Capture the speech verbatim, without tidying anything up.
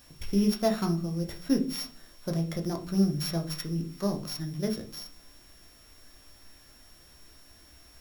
ease their hunger with fruits, for they could not bring themselves to eat frogs and lizards.